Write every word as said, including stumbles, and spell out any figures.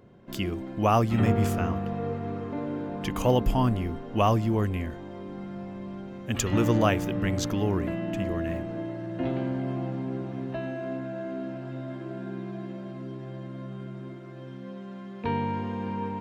you while you may be found, to call upon you while you are near, and to live a life that brings glory to your name.